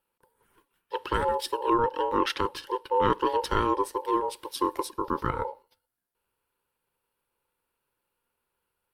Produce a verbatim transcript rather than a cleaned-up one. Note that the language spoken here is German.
Die Pläne zur neuen Ingolstadt wird im nördlichen Teil des Regierungsbezirkes überwacht.